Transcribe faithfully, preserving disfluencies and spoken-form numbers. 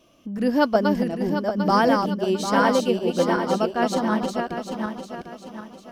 ಗೃಹ ಬಂಧನವು ಬಾಲಕಿಗೆ ಶಾಲೆಗೆ ಹೋಗಲು ಅವಕಾಶ ಮಾಡಿಕೊಟ್ಟಿತು.